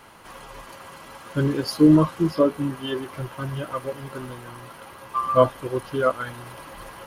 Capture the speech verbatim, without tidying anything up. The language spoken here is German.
Wenn wir es so machen, sollten wir die Kampagne aber umbenennen, warf Dorothea ein.